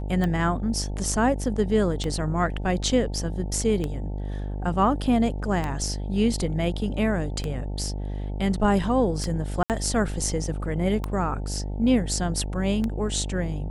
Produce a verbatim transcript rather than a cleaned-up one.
In the mountains, the sites of the villages are marked by chips of obsidian, a volcanic glass used in making arrow tips, and by holes in the flat surfaces of granitic rocks near some spring or stream.